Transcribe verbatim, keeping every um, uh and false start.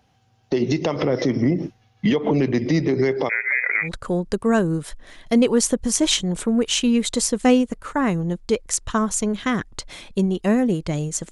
tey ji température bi yokku na de dix degrés par called the Grove, and it was the position from which she used to survey the crown of Dick's passing hat in the early days of